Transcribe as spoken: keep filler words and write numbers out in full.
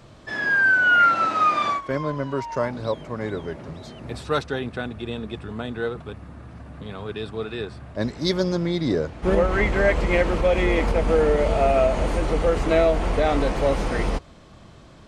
Family members trying to help tornado victims. It's frustrating trying to get in and get the remainder of it, but you know, it is what it is. And even the media. We're redirecting everybody except for uh, essential personnel down to twelfth street.